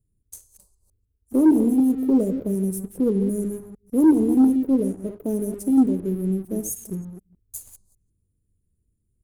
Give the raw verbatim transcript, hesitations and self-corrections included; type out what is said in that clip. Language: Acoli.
Man aneno kulu akwano i cukul meno man aneno kulu akwano cimb University.